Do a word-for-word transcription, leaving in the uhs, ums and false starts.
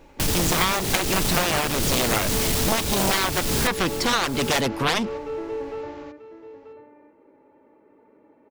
His hand-picking Toyota dealer, making now the perfect time to get a great